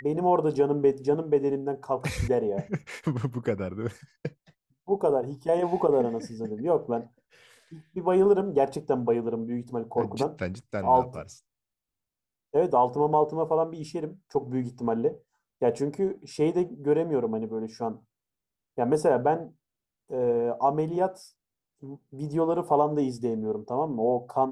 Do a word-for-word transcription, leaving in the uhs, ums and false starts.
Benim orada canım be- canım bedenimden kalkıp gider ya. Bu bu kadar değil mi? Bu kadar. Hikaye bu kadar anasını satayım. Yok ben ilk bir bayılırım. Gerçekten bayılırım büyük ihtimal Ha, korkudan. cidden cidden ne Alt, yaparsın? evet altıma maltıma falan bir işerim. Çok büyük ihtimalle. Ya çünkü şeyi de göremiyorum hani böyle şu an. Ya mesela ben e, ameliyat videoları falan da izleyemiyorum, tamam mı? O kan